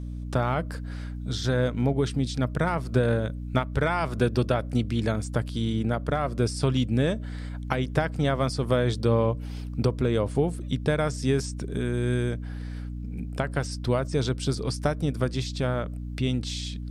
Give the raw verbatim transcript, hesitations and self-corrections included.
tak, że mogłeś mieć naprawdę, naprawdę dodatni bilans, taki naprawdę solidny, a i tak nie awansowałeś do, do playoffów i teraz jest yy, taka sytuacja, że przez ostatnie dwadzieścia pięć